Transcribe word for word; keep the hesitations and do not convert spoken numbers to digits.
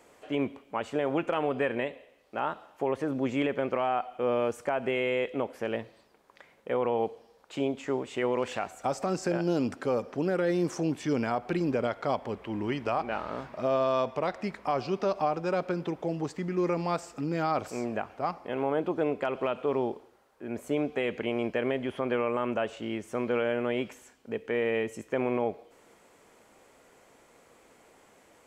timp, mașinile ultramoderne, da, folosesc bujiile pentru a uh, scade noxele. Euro cinci și Euro șase. Asta însemnând da. că punerea ei în funcțiune, aprinderea capătului, da, da. Uh, practic ajută arderea pentru combustibilul rămas nears. Da. Da? În momentul când calculatorul simte prin intermediul sondelor Lambda și sondelor N O X de pe sistemul nou